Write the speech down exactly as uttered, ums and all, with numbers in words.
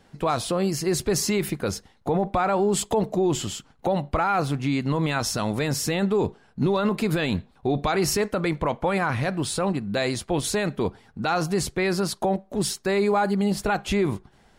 situações específicas, como para os concursos, com prazo de nomeação vencendo no ano que vem. O parecer também propõe a redução de dez por cento das despesas com custeio administrativo,